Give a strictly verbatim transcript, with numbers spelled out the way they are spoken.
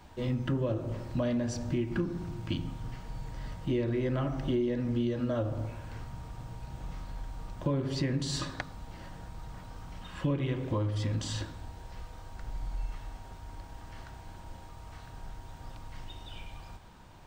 interval minus P to P. Here A naught, A n, B n are coefficients, Fourier coefficients.